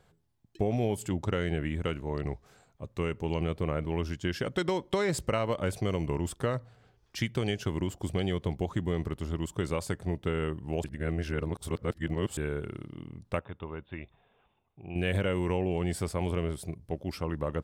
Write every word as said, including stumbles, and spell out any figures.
pomôcť Ukrajine vyhrať vojnu. A to je podľa mňa to najdôležitejšie. A to je, do, to je správa aj smerom do Ruska. Či to niečo v Rusku zmení, o tom pochybujem, pretože Rusko je zaseknuté vo že takéto veci nehrajú rolu. Oni sa samozrejme pokúšali